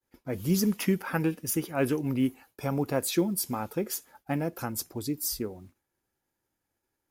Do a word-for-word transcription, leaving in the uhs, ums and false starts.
Bei diesem Typ handelt es sich also um die Permutationsmatrix einer Transposition.